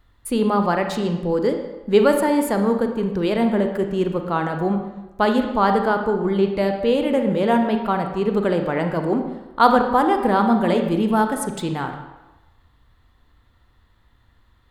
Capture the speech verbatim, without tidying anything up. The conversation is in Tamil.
சீமா வறட்சியின் போது விவசாய சமூகத்தின் துயரங்களுக்கு தீர்வு காணவும், பயிர் பாதுகாப்பு உள்ளிட்ட பேரிடர் மேலாண்மைக்கான தீர்வுகளை வழங்கவும் அவர் பல கிராமங்களை விரிவாக சுற்றினார்.